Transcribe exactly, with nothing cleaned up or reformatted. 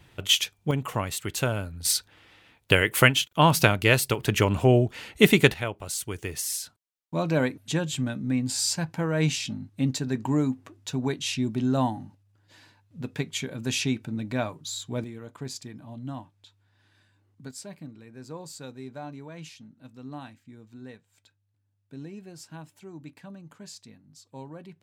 judged when Christ returns. Derek French asked our guest, Doctor John Hall, if he could help us with this. Well, Derek, judgment means separation into the group to which you belong. The picture of the sheep and the goats, whether you're a Christian or not. But secondly, there's also the evaluation of the life you have lived. Believers have, through becoming Christians, already